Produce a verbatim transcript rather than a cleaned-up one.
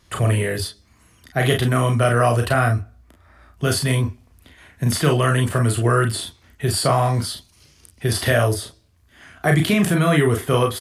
twenty years. I get to know him better all the time, listening and still learning from his words, his songs, his tales. I became familiar with Phillips